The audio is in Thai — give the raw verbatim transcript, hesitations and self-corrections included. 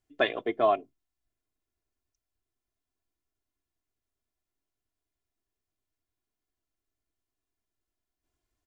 เตะออกไปก่อน